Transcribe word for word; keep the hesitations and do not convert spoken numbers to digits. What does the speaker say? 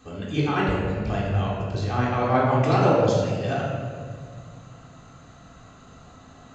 I don't complain about the position. I, I, I'm glad I wasn't here.